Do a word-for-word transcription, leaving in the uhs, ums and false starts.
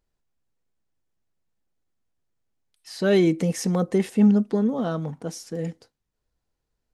Isso aí, tem que se manter firme no plano A, mano, tá certo.